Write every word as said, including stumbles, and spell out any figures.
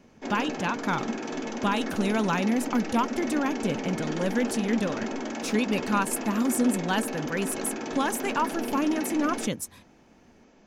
Byte dot com. Byte Clear aligners are doctor-directed and delivered to your door. Treatment costs thousands less than braces. Plus, they offer financing options.